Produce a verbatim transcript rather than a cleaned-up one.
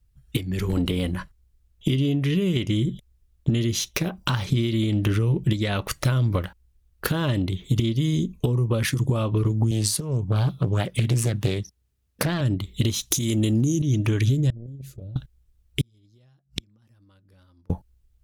emirundi ena. Irindiro eri nirihika ah'irindiro rya kutambura kandi riri orubaju rwa burugwizooba bwa Elizabeth kandi rihikine n'irindiro ry'enyamaishwa erya Imara Magambo.